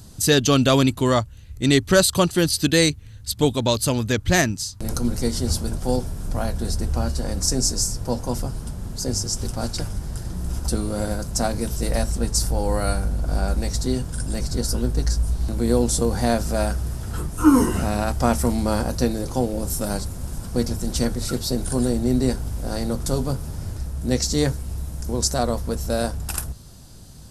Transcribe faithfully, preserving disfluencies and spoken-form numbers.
Sir John Dawanikura, in a press conference today, spoke about some of their plans. In communications with Paul prior to his departure and since his, Paul Kofa, since his departure, to uh, target the athletes for uh, uh, next year, next year's Olympics. We also have, uh, uh, apart from uh, attending the Commonwealth uh, Weightlifting Championships in Pune in India uh, in October, next year we'll start off with uh,